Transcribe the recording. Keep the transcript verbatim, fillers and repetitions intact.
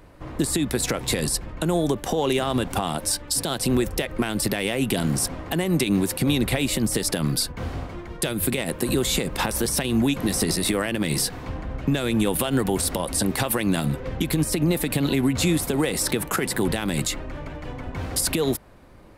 The superstructures and all the poorly armoured parts, starting with deck-mounted A A guns and ending with communication systems. Don't forget that your ship has the same weaknesses as your enemies. Knowing your vulnerable spots and covering them, you can significantly reduce the risk of critical damage. Skill